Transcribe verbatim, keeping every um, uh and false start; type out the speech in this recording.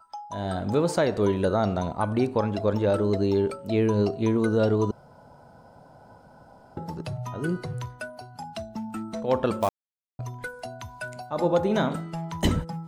விவசாய தொழிலில் தான் இருந்தாங்க. அப்படியே குறைஞ்சி குறைஞ்சி அறுபது எழு எழுபது அறுபது இருக்குது. அது டோட்டல் பா அப்போ பார்த்திங்கன்னா